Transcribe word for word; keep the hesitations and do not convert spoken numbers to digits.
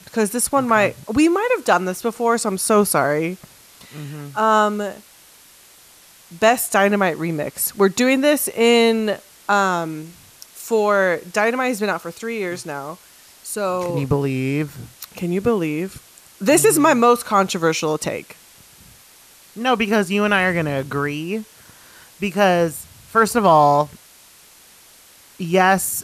because this one okay. might, we might have done this before, so I'm so sorry. Mm-hmm. Um, Best Dynamite Remix. We're doing this in, um, for, Dynamite has been out for three years now. So. Can you believe? Can you believe? This mm-hmm. is my most controversial take. No, because you and I are going to agree. Because, first of all, yes,